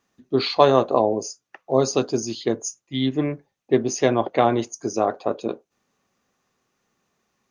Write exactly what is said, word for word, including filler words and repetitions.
Sieht bescheuert aus, äußerte sich jetzt Steven, der bisher noch gar nichts gesagt hatte.